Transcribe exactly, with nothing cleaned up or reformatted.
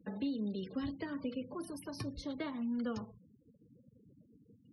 Bimbi, guardate che cosa sta succedendo!